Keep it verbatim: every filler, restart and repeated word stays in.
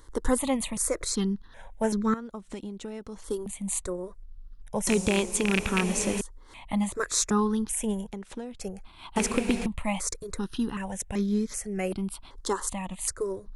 The president's reception was one of the enjoyable things in store. Also dancing on harnesses, and as much strolling, singing and flirting as could be compressed into a few hours by youths and maidens just out of school.